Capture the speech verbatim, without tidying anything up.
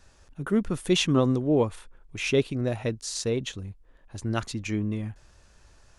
A group of fishermen on the wharf were shaking their heads sagely as Natty drew near.